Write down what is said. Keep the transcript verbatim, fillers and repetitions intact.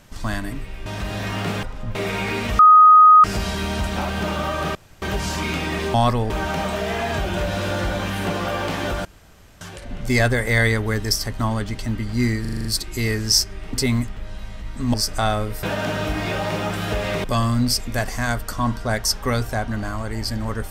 planning, model. The other area where this technology can be used is printing models of bones that have complex growth abnormalities in order